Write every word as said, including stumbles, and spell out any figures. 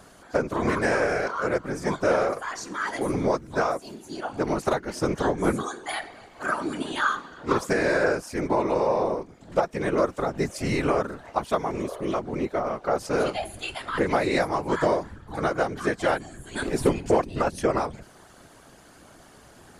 Pentru mine reprezintă un mod de a demonstra că sunt român. Este simbolul datinelor, tradițiilor. Așa m-am născut la bunica acasă. Prima ei am avut-o când aveam zece ani. Este un port național.